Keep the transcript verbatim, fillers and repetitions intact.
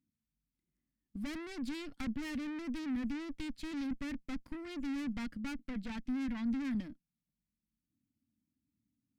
वन्य जीव अभयारण्य दी नदियों ते झीलें पर पक्खरुएं दियां बक्ख-बक्ख प्रजातियां रौंह्दियां न।